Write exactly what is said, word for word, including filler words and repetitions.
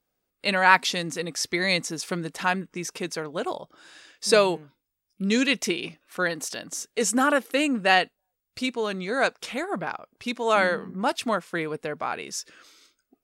interactions and experiences from the time that these kids are little. So mm. nudity, for instance, is not a thing that people in Europe care about. People are mm. much more free with their bodies.